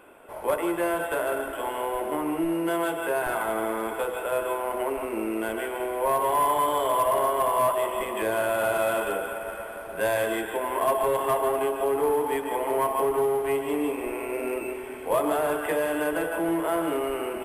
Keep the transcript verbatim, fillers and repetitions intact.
وإذا سألتموهن متاعا فاسألوهن من وراء حجاب ذلكم أطهر لقلوبكم وقلوبهن وما كان لكم أن